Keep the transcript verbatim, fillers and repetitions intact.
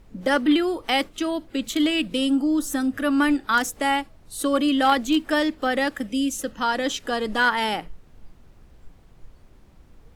W H O पिछले dengue संक्रमण आस्तै सोरीलाजिकल परख दी सफारश करदा ऐ।